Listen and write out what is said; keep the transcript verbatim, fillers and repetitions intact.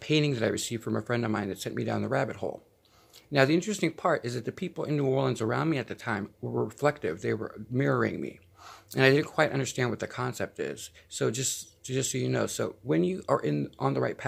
painting that I received from a friend of mine that sent me down the rabbit hole. Now, the interesting part is that the people in New Orleans around me at the time were reflective. They were mirroring me. And I didn't quite understand what the concept is. So just, just so you know, so when you are in on the right path,